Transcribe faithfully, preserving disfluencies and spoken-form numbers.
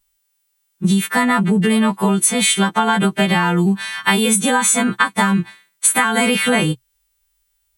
Dívka na bublinokolce šlapala do pedálů a jezdila sem a tam, stále rychleji.